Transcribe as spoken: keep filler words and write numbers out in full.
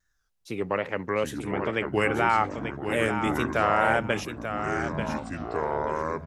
Sí que, por ejemplo, los sí, instrumentos de cuerda, de cuerda en distintas versiones.